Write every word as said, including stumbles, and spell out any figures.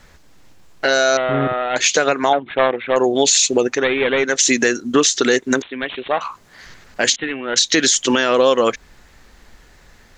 آه، اشتغل معاهم شهر شهر ونص، وبعد كده ايه الاقي نفسي دوست، لقيت نفسي ماشي صح، اشتري اشتري ستمية قرار.